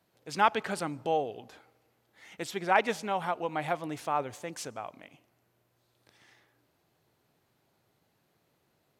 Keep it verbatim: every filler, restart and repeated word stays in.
is not because I'm bold. It's because I just know how, what my Heavenly Father thinks about me.